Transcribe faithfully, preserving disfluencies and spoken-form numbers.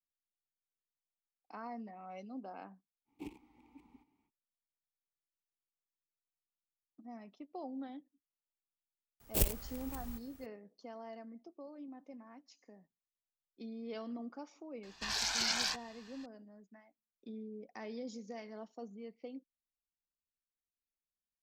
Ah, não, aí não dá. Ah, que bom, né. É, eu tinha uma amiga que ela era muito boa em matemática, e eu nunca fui, eu sempre fui mais da área de humanas, né. E aí a Gisele, ela fazia sempre